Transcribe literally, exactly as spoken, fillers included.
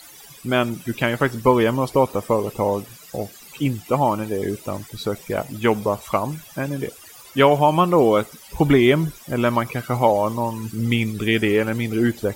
Men du kan ju faktiskt börja med att starta företag och inte ha en idé utan försöka jobba fram en idé. Ja, har man då ett problem eller man kanske har någon mindre idé eller mindre utveckling